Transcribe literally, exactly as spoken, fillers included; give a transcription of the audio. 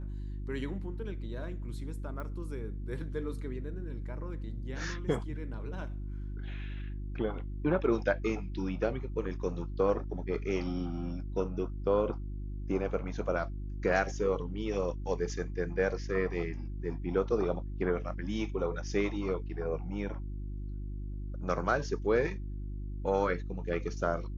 Pero llega un punto en el que ya inclusive están hartos de, de, de los que vienen en el carro, de que ya no les quieren hablar. Claro. Y una pregunta, en tu dinámica con el conductor, como que el conductor tiene permiso para quedarse dormido o desentenderse del, del piloto, digamos que quiere ver una película, una serie o quiere dormir, ¿normal se puede? ¿O es como que hay que estar